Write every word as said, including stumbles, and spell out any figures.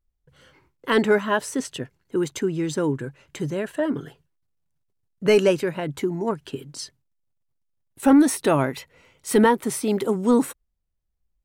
and her half-sister, who was two years older, to their family. They later had two more kids. From the start, Samantha seemed a willful